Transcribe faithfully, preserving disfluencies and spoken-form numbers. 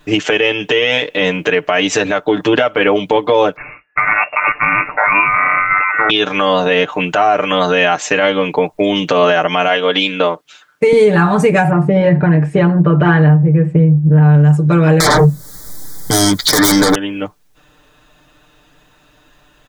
diferente entre países la cultura, pero un poco irnos, de juntarnos, de hacer algo en conjunto, de armar algo lindo. Sí, la música es así, es conexión total, así que sí, la, la super valoro. Mm, qué lindo, qué lindo.